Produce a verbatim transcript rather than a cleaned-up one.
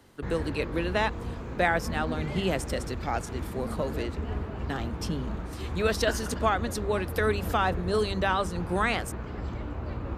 The bill to get rid of that. Barrett's now learned he has tested positive for COVID nineteen. U S Justice Department's awarded thirty-five million dollars in grants